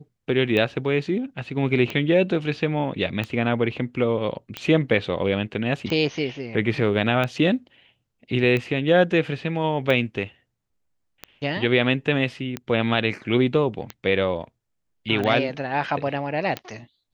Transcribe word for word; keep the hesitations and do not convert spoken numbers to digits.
prioridad, se puede decir. Así como que le dijeron, ya te ofrecemos, ya, Messi ganaba, por ejemplo, cien pesos, obviamente no es así, Sí, sí, sí. pero que se ganaba cien y le decían, ya te ofrecemos veinte. Y ¿Ya? obviamente Messi puede amar el club y todo, po, pero No, nadie igual, trabaja por amor al arte.